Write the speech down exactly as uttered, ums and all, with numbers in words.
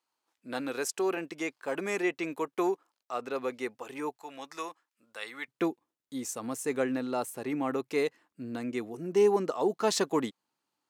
ನನ್ ರೆಸ್ಟೋರೆಂಟ್ಗೆ ಕಡ್ಮೆ ರೇಟಿಂಗ್ ಕೊಟ್ಟು ಅದ್ರ ಬಗ್ಗೆ ಬರ್ಯೋಕ್ಕೂ ಮೊದ್ಲು ದಯ್ವಿಟ್ಟು ಈ ಸಮಸ್ಯೆಗಳ್ನೆಲ್ಲ ಸರಿ ಮಾಡೋಕೆ ನಂಗೆ ಒಂದೇ ಒಂದ್ ಅವ್ಕಾಶ ಕೊಡಿ.